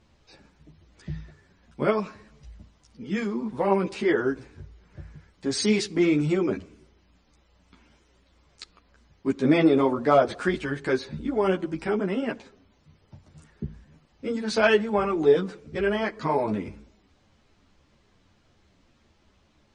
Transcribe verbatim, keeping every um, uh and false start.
Well, you volunteered to cease being human with dominion over God's creatures because you wanted to become an ant. And you decided you want to live in an ant colony.